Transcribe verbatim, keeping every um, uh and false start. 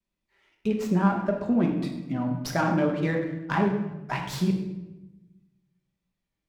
It's not the point. You know, Scott note here. I I keep